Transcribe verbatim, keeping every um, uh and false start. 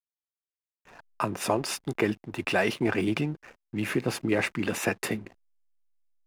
Ansonsten gelten die gleichen Regeln wie für das Mehrspieler-Setting.